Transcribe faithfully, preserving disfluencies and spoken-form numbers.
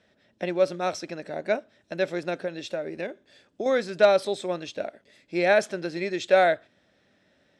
and he wasn't machzik in the karka, and therefore he's not going to the shtar either. Or is his das also on the shtar? He asked him, does he need the shtar